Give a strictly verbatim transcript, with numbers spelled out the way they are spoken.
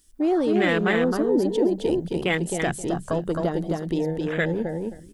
Really, ma'am, I was only joking," began Stuffy, gulping down his beer in a hurry.